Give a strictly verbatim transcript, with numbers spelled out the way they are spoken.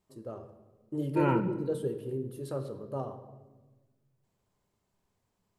知道，你根据自己嗯，的水平，你去上什么道？